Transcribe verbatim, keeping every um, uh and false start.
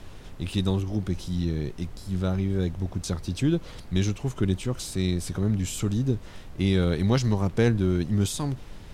et qui est dans ce groupe et qui, euh, et qui va arriver avec beaucoup de certitude. Mais je trouve que les Turcs, c'est, c'est quand même du solide. Et, euh, et moi, je me rappelle, de, il me semble